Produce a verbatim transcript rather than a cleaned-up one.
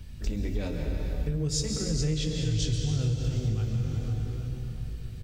Together. And with synchronization, there's just one other thing you might